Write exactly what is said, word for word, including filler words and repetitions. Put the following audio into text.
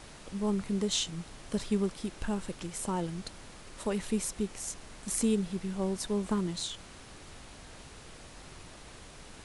one condition, that he will keep perfectly silent, for if he speaks, the scene he beholds will vanish.